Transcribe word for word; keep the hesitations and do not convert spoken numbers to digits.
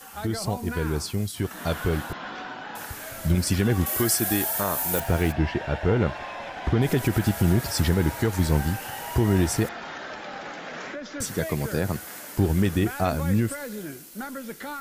deux cents évaluations sur Apple. Donc si jamais vous possédez un appareil de chez Apple, prenez quelques petites minutes, si jamais le cœur vous en dit, pour me laisser un commentaire pour m'aider à mieux